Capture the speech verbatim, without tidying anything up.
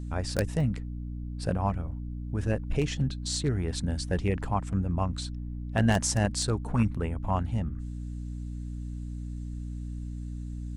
Ice, I think, said Otto, with that patient seriousness that he had caught from the monks, and that sat so quaintly upon him.